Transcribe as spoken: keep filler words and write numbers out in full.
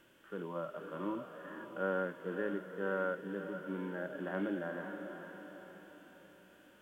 والقانون. آه كذلك آه لابد من العمل على